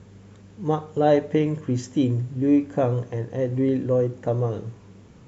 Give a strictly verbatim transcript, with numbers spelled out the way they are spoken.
Mak Lai Peng Christine Liu Kang and Edwy Lyonet Talma